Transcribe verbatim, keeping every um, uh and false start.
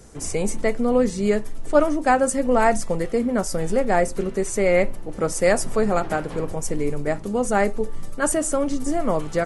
Ciência e Tecnologia foram julgadas regulares com determinações legais pelo T C E. O processo foi relatado pelo conselheiro Humberto Bosaipo na sessão de dezenove de